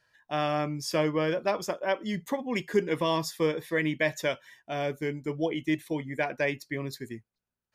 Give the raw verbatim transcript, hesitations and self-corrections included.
Um, so uh, that, that was uh, you probably couldn't have asked for for any better uh, than than what he did for you that day, to be honest with you.